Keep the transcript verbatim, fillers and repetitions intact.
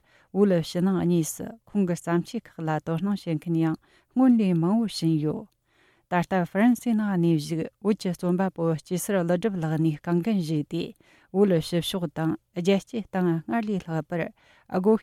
우르 신앙 아니스 콩거 삼치 크라 도르낭 셴크니양 문리 망우 신요 다르타 프랑스나 아니지 우체 솜바 보 지스라 러드블라니 강겐지디 우르 셰프쇼당 아제치 땅 알리 라버 아고